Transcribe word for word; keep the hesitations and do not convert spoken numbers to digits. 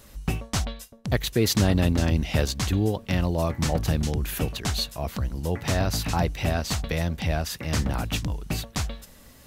Xbase nine ninety-nine has dual analog multi-mode filters offering low pass, high pass, band pass, and notch modes.